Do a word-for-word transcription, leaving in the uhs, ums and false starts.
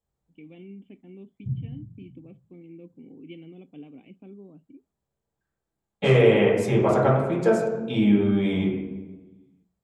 que van sacando fichas y tú vas poniendo como llenando la palabra. ¿Es algo así? Eh, sí, vas sacando fichas y, y